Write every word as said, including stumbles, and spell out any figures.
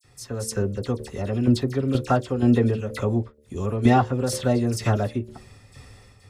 በተሰበሰበበት ወቅት ያለምንም ችግር ምርታቸውን እንደሚረከቡ የኦሮሚያ ህብረት ስራ ኤጀንሲ ኃላፊ